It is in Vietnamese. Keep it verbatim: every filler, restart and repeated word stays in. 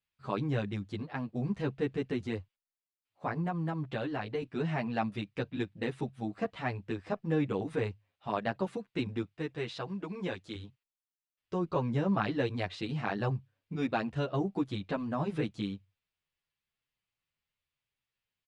khỏi nhờ điều chỉnh ăn uống theo pê pê tê giê. Khoảng năm năm trở lại đây cửa hàng làm việc cật lực để phục vụ khách hàng từ khắp nơi đổ về, họ đã có phúc tìm được pê pê sống đúng nhờ chị. Tôi còn nhớ mãi lời nhạc sĩ Hạ Long, người bạn thơ ấu của chị Trâm nói về chị.